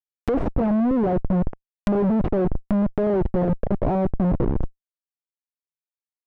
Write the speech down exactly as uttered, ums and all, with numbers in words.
This family lesson may be for people of all countries.